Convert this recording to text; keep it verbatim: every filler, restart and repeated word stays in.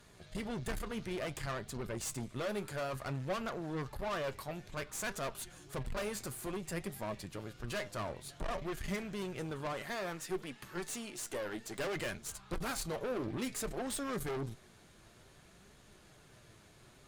He will definitely be a character with a steep learning curve, and one that will require complex setups for players to fully take advantage of his projectiles. But with him being in the right hands, he'll be pretty scary to go against. But that's not all. Leaks have also revealed